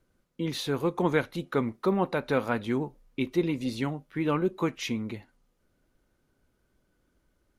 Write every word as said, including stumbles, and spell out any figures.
Il se reconvertit comme commentateur radio et télévision puis dans le coaching.